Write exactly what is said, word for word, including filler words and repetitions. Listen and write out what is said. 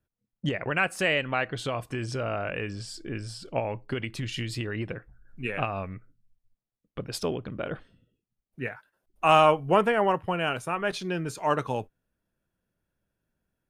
Yeah, we're not saying Microsoft is uh, is is all goody two shoes here either. Yeah. Um, but they're still looking better. Yeah. Uh, one thing I want to point out, it's not mentioned in this article,